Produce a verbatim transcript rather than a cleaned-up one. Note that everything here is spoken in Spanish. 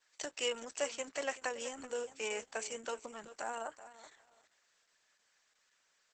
que mucha gente la está viendo, que está siendo comentada.